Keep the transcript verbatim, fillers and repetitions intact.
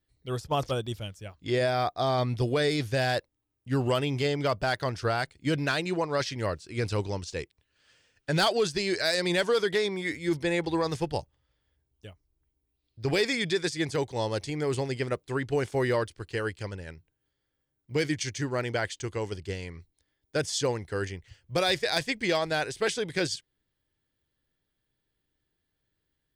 The response by the defense, yeah. Yeah, um, the way that your running game got back on track. You had ninety-one rushing yards against Oklahoma State. And that was the, I mean, every other game you, you've been able to run the football. Yeah. The way that you did this against Oklahoma, a team that was only giving up three point four yards per carry coming in, the way that your two running backs took over the game, that's so encouraging. But I, th- I think beyond that, especially because